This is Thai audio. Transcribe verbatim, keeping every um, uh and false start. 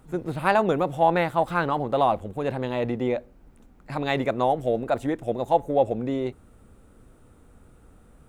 สุดท้ายแล้วเหมือนว่าพ่อแม่เข้าข้างน้องผมตลอดผมควรจะทำยังไงดีๆทำไงดีกับน้องผมกับชีวิตผมกับครอบครัวผมดี